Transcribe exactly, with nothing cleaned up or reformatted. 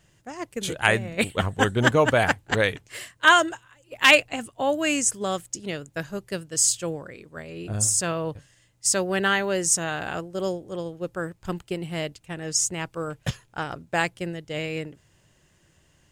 Back in the day. I, we're going to go back, right. Um, I have always loved, you know, the hook of the story, right? Uh, so okay. so when I was uh, a little little whipper pumpkin head kind of snapper uh, back in the day, and